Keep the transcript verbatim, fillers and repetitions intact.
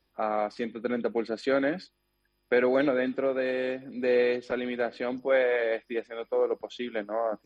a ciento treinta pulsaciones, pero bueno, dentro de, de esa limitación, pues estoy haciendo todo lo posible, ¿no?